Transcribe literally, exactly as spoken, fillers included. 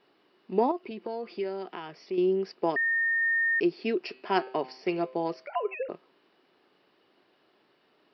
More people here are seeing sports as a huge part of Singapore's culture.